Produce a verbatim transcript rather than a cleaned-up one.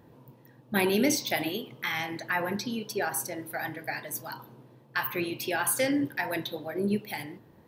My name is Jenny, and I went to U T Austin for undergrad as well. After U T Austin, I went to Wharton UPenn,